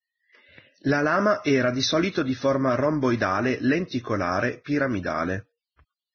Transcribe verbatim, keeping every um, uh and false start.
La lama era di solito di forma romboidale, lenticolare, piramidale.